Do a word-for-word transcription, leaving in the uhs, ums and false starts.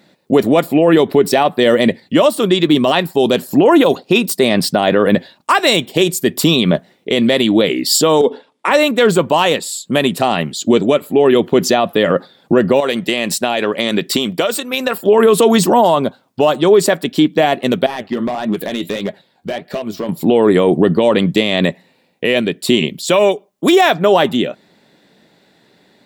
with what Florio puts out there. And you also need to be mindful that Florio hates Dan Snyder, and I think hates the team in many ways. So I think there's a bias many times with what Florio puts out there regarding Dan Snyder and the team. Doesn't mean that Florio's always wrong, but you always have to keep that in the back of your mind with anything that comes from Florio regarding Dan and the team. So we have no idea